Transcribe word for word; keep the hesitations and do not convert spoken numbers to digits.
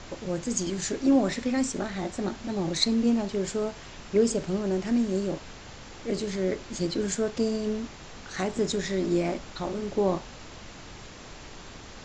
我自己就是因为我是非常喜欢孩子嘛，那么我身边呢就是说有一些朋友呢，他们也有，呃，就是也就是说跟孩子就是也讨论过。